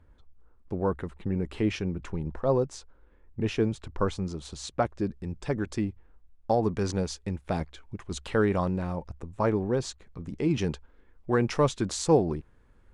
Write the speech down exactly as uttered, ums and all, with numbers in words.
the work of communication between prelates, missions to persons of suspected integrity, all the business, in fact, which was carried on now at the vital risk of the agent, were entrusted solely